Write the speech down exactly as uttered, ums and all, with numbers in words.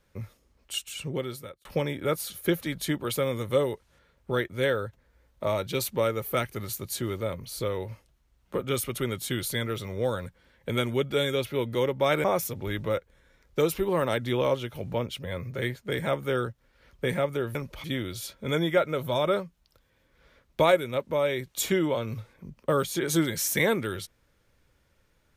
what is that? twenty, that's fifty-two percent of the vote right there, uh, just by the fact that it's the two of them. So, but just between the two, Sanders and Warren. And then would any of those people go to Biden? Possibly, but those people are an ideological bunch, man. They they have their they have their views. And then you got Nevada, Biden up by two on, or excuse me, Sanders